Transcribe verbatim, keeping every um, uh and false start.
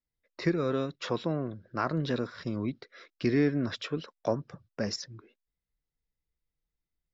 Тэр орой Чулуун наран жаргахын үед гэрээр нь очвол Гомбо байсангүй.